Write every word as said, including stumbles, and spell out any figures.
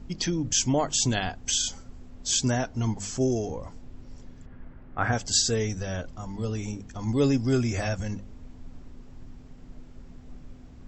YouTube Smart Snaps, snap number four. I have to say that I'm really, I'm really, really having